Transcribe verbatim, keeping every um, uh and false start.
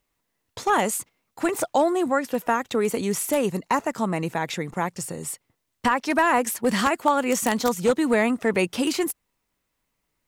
Plus, Quince only works with factories that use safe and ethical manufacturing practices. Pack your bags with high-quality essentials you'll be wearing for vacations